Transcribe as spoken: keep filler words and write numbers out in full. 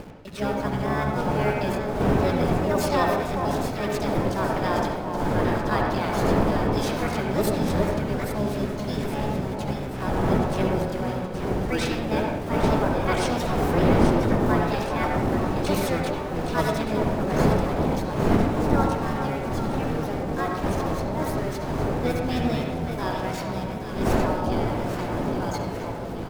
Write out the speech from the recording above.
The joke coming on here is the real stuff isn't the straight stuff we talk about on our podcast. Uh, this is your first time listening to it, we were told you please how the Jim was doing. Appreciate that. Appreciate what the actual for free for podcast app. And just search Positively Progressive Podcast. Still on there, you can hear music, podcasts, wrestlers, but it's mainly uh, wrestling, nostalgia,